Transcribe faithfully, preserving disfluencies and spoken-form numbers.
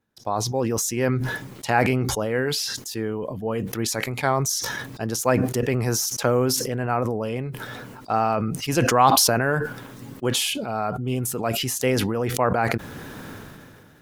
possible. You'll see him tagging players to avoid three second counts and just like dipping his toes in and out of the lane. Um, he's a drop center, which uh, means that like he stays really far back.